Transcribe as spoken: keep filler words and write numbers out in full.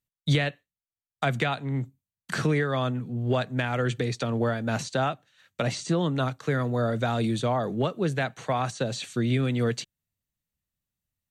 yet I've gotten clear on what matters based on where I messed up, but I still am not clear on where our values are. What was that process for you and your team?